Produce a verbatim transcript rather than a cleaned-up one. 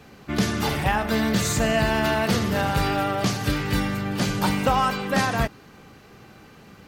I haven't said enough. I thought that I